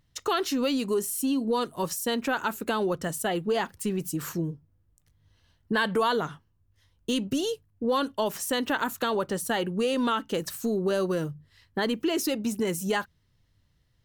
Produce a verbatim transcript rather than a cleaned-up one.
Which country where you go see one of Central African waterside where activity full? Na Douala. It be one of Central African waterside where market full well well. Now the place where business yak.